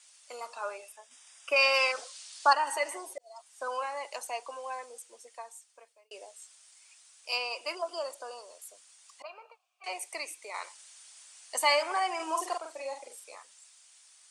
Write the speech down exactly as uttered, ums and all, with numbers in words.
en la cabeza, que para ser sincera, son una de, o sea, es como una de mis músicas preferidas. Eh, desde ayer estoy en eso. Realmente es cristiana. O sea, es una de mis músicas preferidas cristianas.